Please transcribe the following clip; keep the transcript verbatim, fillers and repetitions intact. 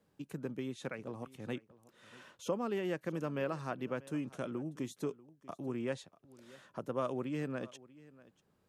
ka dambeeyey sharciga la hor keenay. Soomaaliya ayaa ka mid ah meelaha dhibaatooyinka lagu geysto wariyaasha. Haddaba wariyaheena